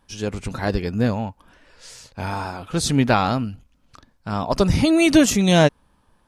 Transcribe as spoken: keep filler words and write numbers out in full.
주제로 좀 가야 되겠네요. 아, 그렇습니다. 아, 어떤 행위도 중요하지